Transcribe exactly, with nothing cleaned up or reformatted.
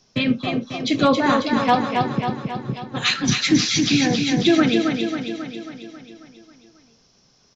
to go back and help, help, help, help, help, but I was too scared to do anything.